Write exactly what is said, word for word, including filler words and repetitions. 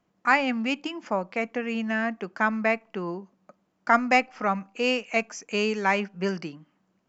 I am waiting for Katerina to come back to come back from A X A Life Building.